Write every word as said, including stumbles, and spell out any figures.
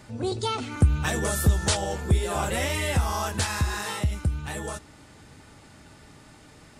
We get high. I want some more. We all day all night. I want